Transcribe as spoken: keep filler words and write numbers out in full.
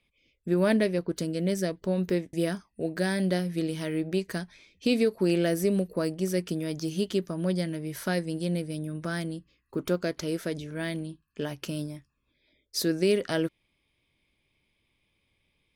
Viwanda vya kutengeneza pombe vya Uganda viliharibika, hivyo kuilazimu kuagiza kinywaji hiki pamoja na vifaa vingine vya nyumbani kutoka taifa jirani la Kenya. Sudhir al